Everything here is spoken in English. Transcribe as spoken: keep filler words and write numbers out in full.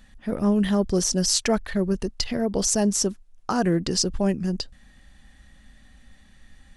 Her own helplessness struck her with a terrible sense of utter disappointment.